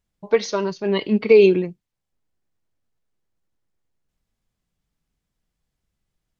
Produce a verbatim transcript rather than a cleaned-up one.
persona, suena increíble.